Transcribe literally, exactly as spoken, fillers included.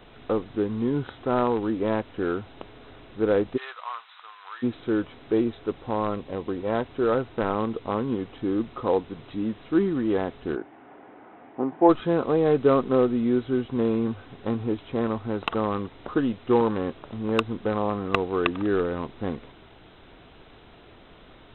of the new style reactor that I did on some research based upon a reactor I found on YouTube called the G three reactor. Unfortunately, I don't know the user's name, and his channel has gone pretty dormant, and he hasn't been on in over a year, I don't think.